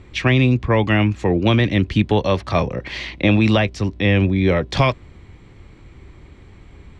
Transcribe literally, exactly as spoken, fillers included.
training program for women and people of color. And we like to, and we are taught